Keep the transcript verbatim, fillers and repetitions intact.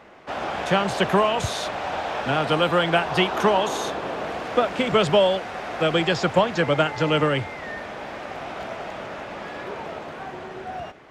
Chance to cross. Now delivering that deep cross. But keeper's ball. They'll be disappointed with that delivery.